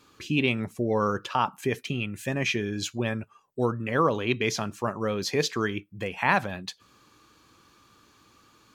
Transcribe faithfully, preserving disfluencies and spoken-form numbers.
competing for top fifteen finishes when ordinarily, based on Front Row's history, they haven't.